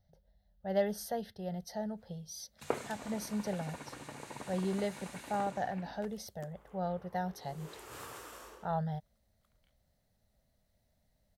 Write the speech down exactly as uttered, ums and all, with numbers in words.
where there is safety and eternal peace, happiness and delight, where you live with the Father and the Holy Spirit, world without end. Amen.